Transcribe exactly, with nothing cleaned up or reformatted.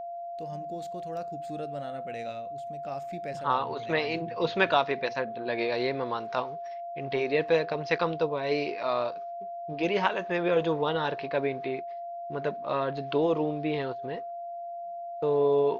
तो हमको उसको थोड़ा खूबसूरत बनाना पड़ेगा, उसमें काफी पैसा हाँ डालना उसमें पड़ेगा इन भाई। उसमें काफी पैसा लगेगा, ये मैं मानता हूँ। इंटीरियर पे कम से कम तो भाई अ, गिरी हालत में भी, और जो वन आर के का भी इंटी मतलब अ, जो दो रूम भी हैं उसमें, तो